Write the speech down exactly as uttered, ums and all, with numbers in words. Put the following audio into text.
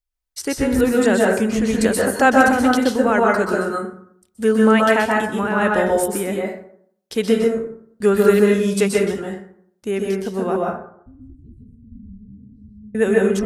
İşte hepimiz öleceğiz, gün çürüyeceğiz. Hatta bir tane kitabı var bu kadının. Will my cat eat my eyeballs diye. Kedim gözlerimi yiyecek mi diye bir kitabı var. Bir de ölüm